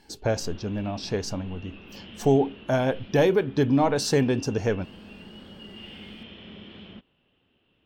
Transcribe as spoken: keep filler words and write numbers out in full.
this passage, and then I'll share something with you. For uh, David did not ascend into the heaven.